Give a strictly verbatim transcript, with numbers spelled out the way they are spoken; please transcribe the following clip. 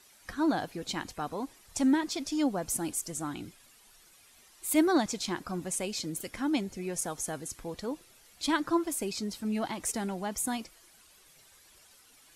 color of your chat bubble to match it to your website's design. Similar to chat conversations that come in through your self-service portal, chat conversations from your external website